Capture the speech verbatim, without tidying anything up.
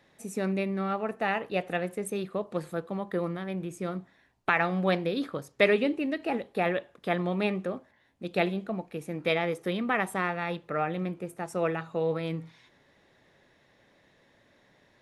decisión de no abortar y a través de ese hijo, pues fue como que una bendición para un buen de hijos. Pero yo entiendo que al, que al, que al momento de que alguien como que se entera de estoy embarazada y probablemente está sola, joven,